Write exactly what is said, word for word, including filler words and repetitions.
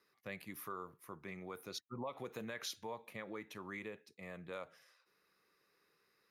Thank you for for being with us. Good luck with the next book. Can't wait to read it. And uh,